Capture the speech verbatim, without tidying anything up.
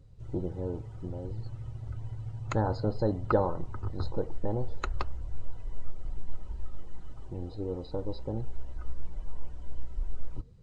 You can hear the noises. Now it's going to say done. Just click finish. And you see a little circle spinning.